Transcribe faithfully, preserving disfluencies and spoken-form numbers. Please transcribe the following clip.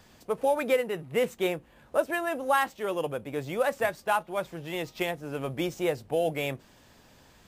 Before we get into this game, let's relive last year a little bit, because U S F stopped West Virginia's chances of a B C S bowl game